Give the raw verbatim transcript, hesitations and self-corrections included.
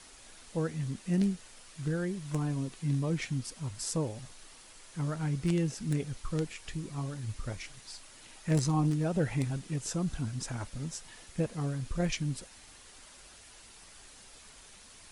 or in any very violent emotions of soul, our ideas may approach to our impressions, as on the other hand it sometimes happens that our impressions